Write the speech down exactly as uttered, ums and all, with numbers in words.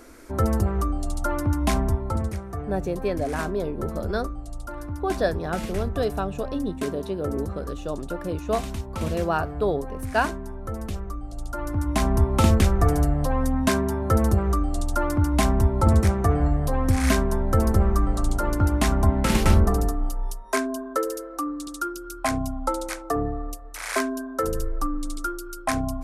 那间店的拉面如何呢？或者你要询问对方说，诶，你觉得这个如何的时候，我们就可以说これはどうですか？